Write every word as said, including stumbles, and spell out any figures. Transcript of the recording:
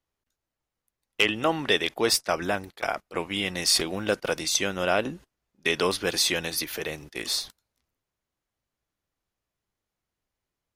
El nombre de Cuesta Blanca proviene, según la tradición oral, de dos versiones diferentes.